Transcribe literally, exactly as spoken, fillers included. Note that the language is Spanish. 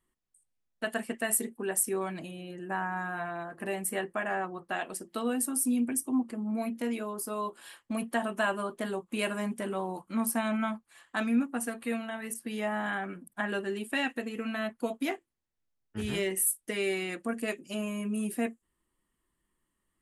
la tarjeta de circulación, eh, la credencial para votar, o sea, todo eso siempre es como que muy tedioso, muy tardado, te lo pierden, te lo, no, o sea, no. A mí me pasó que una vez fui a, a lo del I F E a pedir una copia y Ujú. este, porque eh, mi I F E